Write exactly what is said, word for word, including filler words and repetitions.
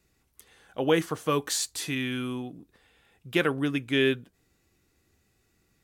a way for folks to get a really good